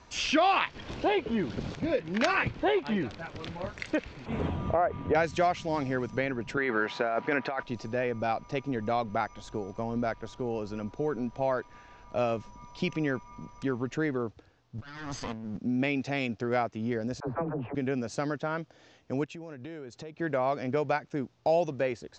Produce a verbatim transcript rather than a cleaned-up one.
shot. Thank you. Good night. Thank you. I got that one, Mark. All right, guys, Josh Long here with Banded Retrievers. Uh, I'm going to talk to you today about taking your dog back to school. Going back to school is an important part of keeping your, your retriever balanced and maintained throughout the year. And this is something you can do in the summertime. And what you want to do is take your dog and go back through all the basics.